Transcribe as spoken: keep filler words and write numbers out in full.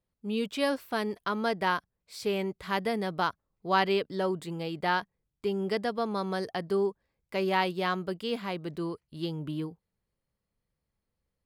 Mutual fund ꯑꯃꯗ ꯁꯦꯟ ꯊꯥꯗꯅꯕ ꯋꯥꯔꯦꯞ ꯂꯧꯗ꯭ꯔꯤꯉꯩꯗ ꯇꯤꯡꯒꯗꯕ ꯃꯃꯜ ꯑꯗꯨ ꯀꯌꯥ ꯌꯥꯝꯕꯒꯦ ꯍꯥꯏꯕꯗꯨ ꯌꯦꯡꯕꯤꯌꯨ꯫